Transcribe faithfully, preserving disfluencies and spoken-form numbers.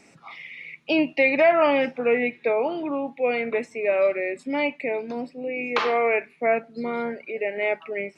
Integraron el proyecto un grupo de investigadores: Michael Mosley, Robert Friedman, Irenea Prince.